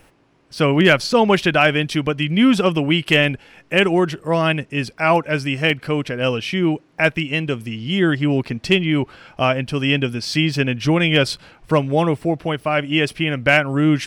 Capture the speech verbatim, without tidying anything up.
So we have so much to dive into, but the news of the weekend, Ed Orgeron is out as the head coach at L S U at the end of the year. He will continue uh, until the end of the season. And joining us from one oh four point five E S P N in Baton Rouge,